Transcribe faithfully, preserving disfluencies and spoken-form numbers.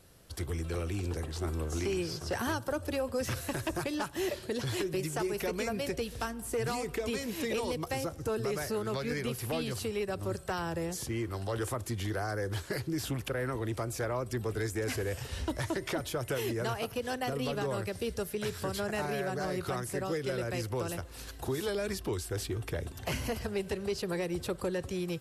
quelli della Linda che stanno lì. Sì, cioè, ah, proprio così. quella, quella, pensavo effettivamente i panzerotti e no, le pettole vabbè, sono più dire, difficili voglio, da portare. No, sì, non voglio farti girare sul treno con i panzerotti, potresti essere cacciata via. No, da, è che non arrivano, vagone. Capito Filippo? Non arrivano ah, beh, ecco, i panzerotti e le pettole. Risposta. Quella è la risposta, sì, ok. Mentre invece magari i cioccolatini